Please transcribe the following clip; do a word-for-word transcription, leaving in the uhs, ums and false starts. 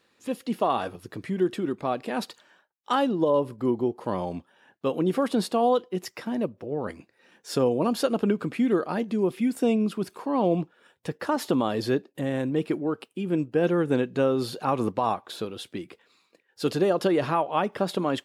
fifty-five of the Computer Tutor Podcast. I love Google Chrome, but when you first install it, it's kind of boring. So when I'm setting up a new computer, I do a few things with Chrome to customize it and make it work even better than it does out of the box, so to speak. So today I'll tell you how I customize